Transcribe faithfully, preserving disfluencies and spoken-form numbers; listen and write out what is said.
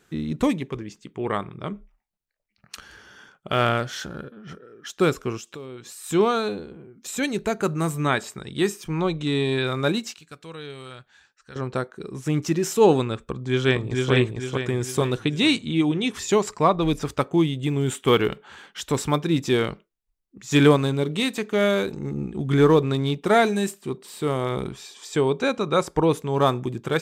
итоги подвести по урану, да. Что я скажу, что все, все не так однозначно. Есть многие аналитики, которые, скажем так, заинтересованы в продвижении, продвижении своих, своих инвестиционных идей, и у них все складывается в такую единую историю, что, смотрите, зеленая энергетика, углеродная нейтральность, вот все, все вот это, да, спрос на уран будет расти.